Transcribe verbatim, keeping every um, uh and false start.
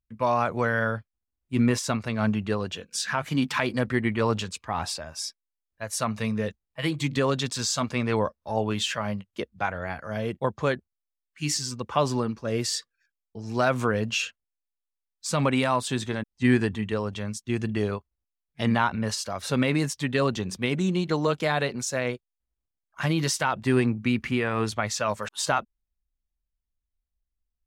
bought where you missed something on due diligence? How can you tighten up your due diligence process? That's something that I think due diligence is something they were always trying to get better at, right? Or put pieces of the puzzle in place, leverage somebody else who's going to do the due diligence, do the do, and not miss stuff. So maybe it's due diligence. Maybe you need to look at it and say, I need to stop doing B P Os myself, or stop